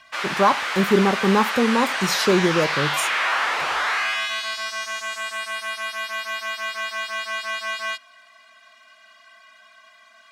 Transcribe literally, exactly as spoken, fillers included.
rap en firmar con Aftermath y Shady Records.